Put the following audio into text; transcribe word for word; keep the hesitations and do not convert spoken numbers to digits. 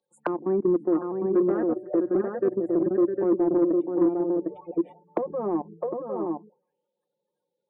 outlined in the following regardless of the business and the overall, overall.